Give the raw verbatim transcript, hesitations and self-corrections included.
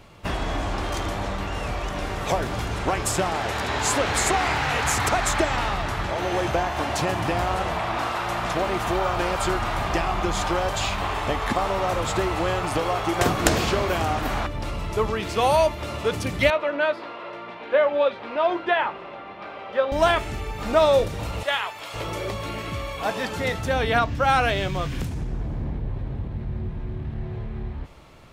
Hart, right side, slip, slides, touchdown! All the way back from ten down, twenty-four unanswered, down the stretch, and Colorado State wins the Rocky Mountain Showdown. The resolve, the togetherness, there was no doubt. You left no doubt. I just can't tell you how proud I am of you.